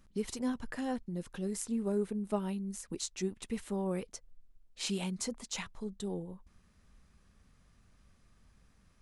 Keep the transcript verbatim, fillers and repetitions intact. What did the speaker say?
lifting up a curtain of closely woven vines which drooped before it, she entered the chapel door.